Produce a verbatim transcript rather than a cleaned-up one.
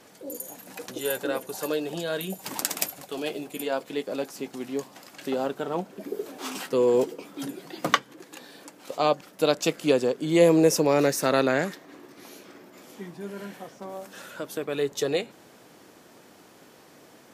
ये अगर आपको समझ नहीं आ रही तो मैं इनके लिए आपके लिए एक अलग से एक वीडियो तैयार कर रहा हूँ, तो, तो आप ज़रा चेक किया जाए। ये हमने सामान आज सारा लाया है। सबसे पहले चने,